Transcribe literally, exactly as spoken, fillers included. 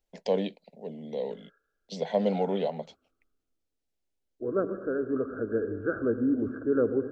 الطريق وال- والازدحام المروري عامة. والله بص، انا عايز اقول لك حاجه، الزحمه دي مشكله. بص